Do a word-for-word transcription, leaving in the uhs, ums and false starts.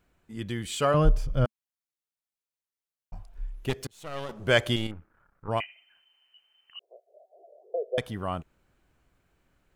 You do Charlotte. Uh, get to Charlotte, Becky, Ron, Becky, Ronda.